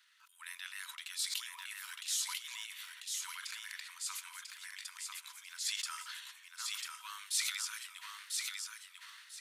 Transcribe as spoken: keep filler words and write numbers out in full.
Unaendelea kutegea sikio idhaa ya Kiswahili inapatikana katika masafa mafupi katika masafa kumi na sita. Msikilizaji ni wa msikilizaji ni wa